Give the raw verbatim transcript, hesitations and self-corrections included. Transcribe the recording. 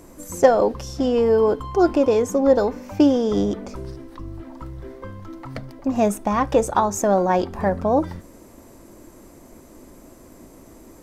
So cute. Look at his little feet. And his back is also a light purple.